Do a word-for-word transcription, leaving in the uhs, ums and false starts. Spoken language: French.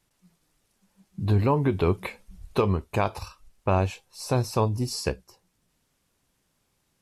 de Languedoc, tome quatre, page cinq cent dix-sept.